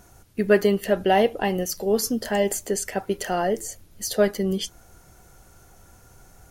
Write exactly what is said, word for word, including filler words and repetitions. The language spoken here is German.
Über den Verbleib eines großen Teils des Kapitals ist heute nicht